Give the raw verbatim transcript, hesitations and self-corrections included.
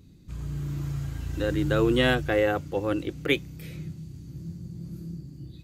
Dari daunnya kayak pohon iprik.